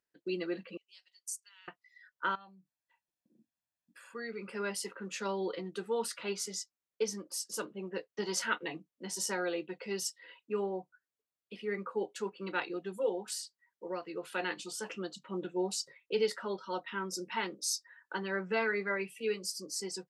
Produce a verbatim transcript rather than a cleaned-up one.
we know we're looking at the evidence there. Um, proving coercive control in divorce cases isn't something that, that is happening necessarily, because you're, if you're in court talking about your divorce, or rather your financial settlement upon divorce, it is cold hard pounds and pence. And there are very, very few instances of